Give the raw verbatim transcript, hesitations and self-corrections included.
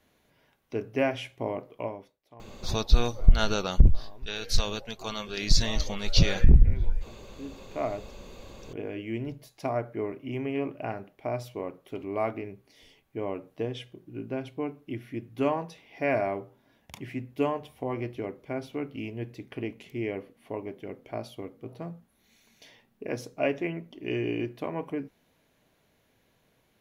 فوتو ندارم. بهت ثابت میکنم رئیس این خونه کیه. You need to type your email and password to log in your dashboard. If you don't have, if you don't forget your password, you need to click here, forget your password button. Yes, I think uh, Tom could.